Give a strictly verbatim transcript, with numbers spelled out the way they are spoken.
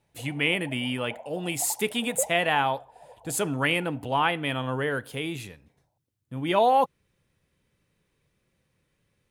humanity, like, only sticking its head out to some random blind man on a rare occasion. And we all